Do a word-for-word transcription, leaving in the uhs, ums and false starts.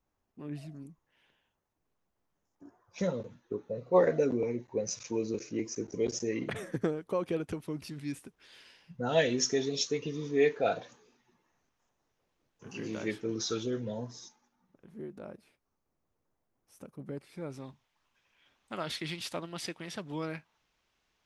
Longe de mim. Não, eu concordo agora com essa filosofia que você trouxe aí. Qual que era o teu ponto de vista? Não, é isso que a gente tem que viver, cara. Tem que verdade. Viver pelos seus irmãos. É verdade. Você tá coberto de razão. Mano, acho que a gente tá numa sequência boa, né?